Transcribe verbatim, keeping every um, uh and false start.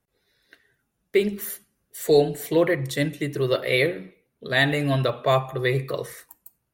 Pink foam floated gently through the air, landing on the parked vehicles.